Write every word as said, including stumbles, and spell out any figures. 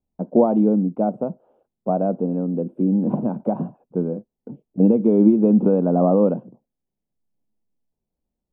acuario en mi casa para tener un delfín acá. Entonces, tendría que vivir dentro de la lavadora.